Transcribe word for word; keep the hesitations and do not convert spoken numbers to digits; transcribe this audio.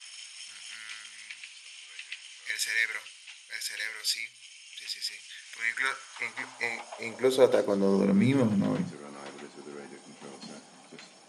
El cerebro, el cerebro, sí, sí, sí, sí. Porque inclu- inclu- in- incluso hasta cuando dormimos, ¿no?